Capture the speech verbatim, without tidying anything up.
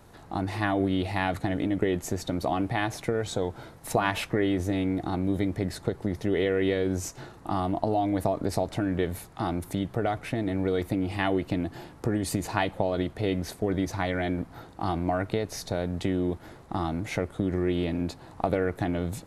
Um, how we have kind of integrated systems on pasture, so flash grazing, um, moving pigs quickly through areas, um, along with all this alternative um, feed production, and really thinking how we can produce these high quality pigs for these higher end um, markets to do um, charcuterie and other kind of